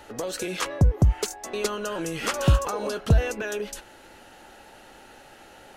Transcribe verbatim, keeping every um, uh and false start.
Broski, you don't know me. I'm with player, baby.